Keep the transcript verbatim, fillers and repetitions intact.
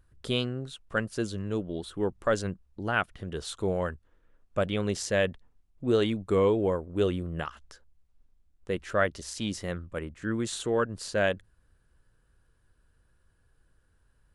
Kings, princes, and nobles who were present laughed him to scorn, but he only said, "Will you go or will you not?" They tried to seize him, but he drew his sword and said,